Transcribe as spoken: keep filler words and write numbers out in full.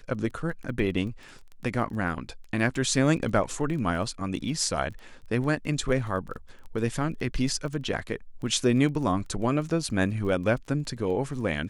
of the current abating, they got round, and after sailing about forty miles on the east side, they went into a harbor, where they found a piece of a jacket, which they knew belonged to one of those men who had left them to go overland